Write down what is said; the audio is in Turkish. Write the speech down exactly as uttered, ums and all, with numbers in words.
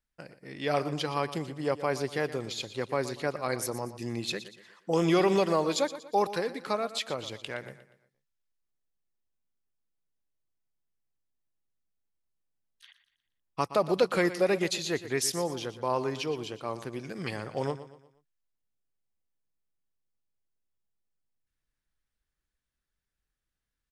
Yardımcı hakim gibi yapay zekaya danışacak. Yapay zeka da aynı zamanda dinleyecek. Onun yorumlarını alacak, ortaya bir karar çıkaracak yani. Hatta bu da kayıtlara geçecek, resmi olacak, bağlayıcı olacak. Anlatabildim mi yani? Onun